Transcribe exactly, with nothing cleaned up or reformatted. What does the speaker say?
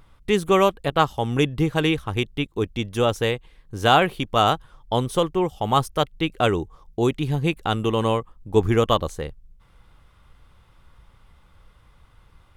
ছত্তীশগড়ত এটা সমৃদ্ধিশালী সাহিত্যিক ঐতিহ্য আছে যাৰ শিপা অঞ্চলটোৰ সমাজতাত্ত্বিক আৰু ঐতিহাসিক আন্দোলনৰ গভীৰতাত আছে।